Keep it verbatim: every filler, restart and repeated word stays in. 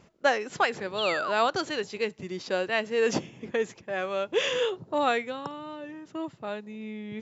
like smart is clever like I wanted to say the chicken is delicious then I say the chicken is clever oh my god it's so funny